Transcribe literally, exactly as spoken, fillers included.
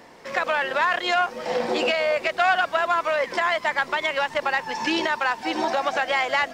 Para el barrio y que, que todos lo podemos aprovechar, esta campaña que va a ser para Cristina, para Filmu, que vamos a salir adelante.